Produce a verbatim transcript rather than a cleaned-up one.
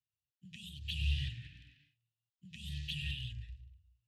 The game. The game.